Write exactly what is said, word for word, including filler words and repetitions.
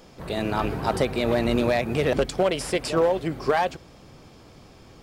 And um, I'll take a win any way I can get it. The twenty-six-year-old who graduated